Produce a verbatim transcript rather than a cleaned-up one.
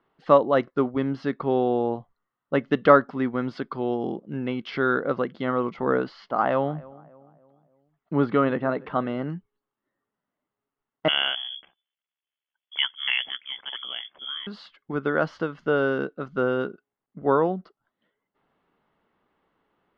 felt like the whimsical, like the darkly whimsical nature of like Guillermo del Toro's style was going to kind of come in. With the rest of the of the world,